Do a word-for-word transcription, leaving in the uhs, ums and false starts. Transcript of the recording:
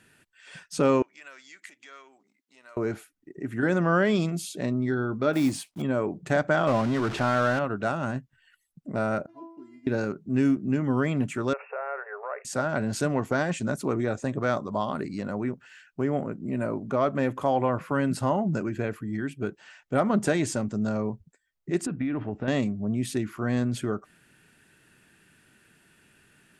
So, you know, you could go, you know, if if you're in the Marines and your buddies, you know, tap out on you, retire out or die, uh, you get a new new Marine at your left side or your right side in a similar fashion. That's the way we got to think about the body. You know, we we want, you know, God may have called our friends home that we've had for years, but but I'm going to tell you something though. It's a beautiful thing when you see friends who are